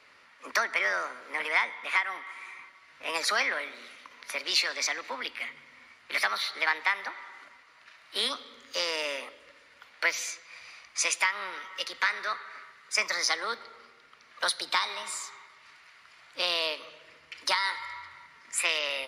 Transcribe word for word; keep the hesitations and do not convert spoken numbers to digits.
en todo el periodo neoliberal, dejaron en el suelo el servicio de salud pública. Y lo estamos levantando y eh, pues se están equipando centros de salud, hospitales, eh, ya se